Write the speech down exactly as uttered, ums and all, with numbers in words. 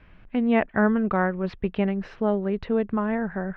and yet Ermengarde was beginning slowly to admire her.